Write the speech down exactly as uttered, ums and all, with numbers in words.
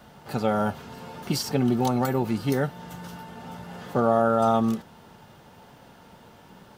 because our piece is going to be going right over here for our um,